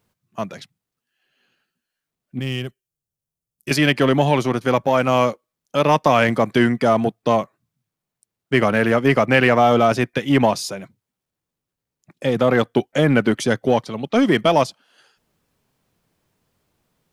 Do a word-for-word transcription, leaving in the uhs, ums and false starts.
Anteeksi. Niin, ja siinäkin oli mahdollisuudet vielä painaa rataenkan tynkää, mutta vika neljä, vikat neljä väylää sitten imas sen. Ei tarjottu ennätyksiä Kuokselle, mutta hyvin pelasi.